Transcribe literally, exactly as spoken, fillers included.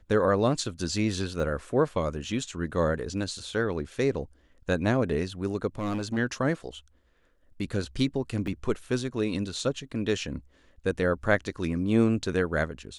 There are lots of diseases that our forefathers used to regard as necessarily fatal that nowadays we look upon as mere trifles, because people can be put physically into such a condition that they are practically immune to their ravages.